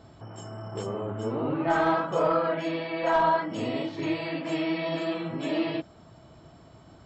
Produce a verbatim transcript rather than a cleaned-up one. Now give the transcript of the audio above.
করুণা করিয়া নিশিদিন